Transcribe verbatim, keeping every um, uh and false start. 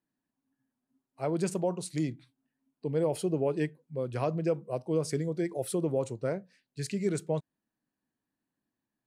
I was just about to sleep, तो मेरे officer of the watch, एक जहाज में जब रात को सेलिंग होती है एक ऑफिसर ऑफ द वॉच होता है जिसकी की रिस्पॉन्स